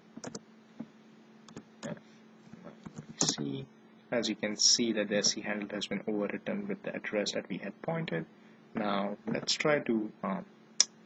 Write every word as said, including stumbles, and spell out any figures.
C. As you can see that the C handle has been overwritten with the address that we had pointed. Now let's try to um,